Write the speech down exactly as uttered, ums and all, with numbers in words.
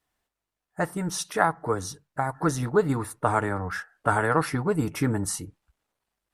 A times ečč aɛekkaz, aɛekkaz yugi ad iwet Tehriruc, Tehriruc yugi ad yečč imensi.